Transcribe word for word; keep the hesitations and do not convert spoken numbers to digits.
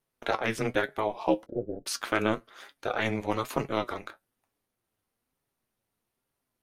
der Eisenbergbau Haupterwerbsquelle der Einwohner von Irrgang.